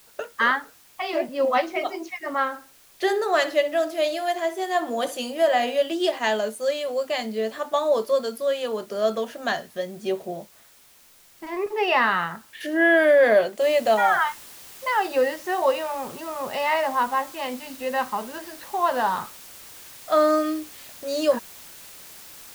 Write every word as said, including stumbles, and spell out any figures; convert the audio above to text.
啊？它有有完全正确的吗？真的完全正确，因为它现在模型越来越厉害了，所以我感觉他帮我做的作业，我得的都是满分，几乎真的呀？是对的。那有的时候我用用 A I 的话，发现就觉得好多都是错的。嗯，你有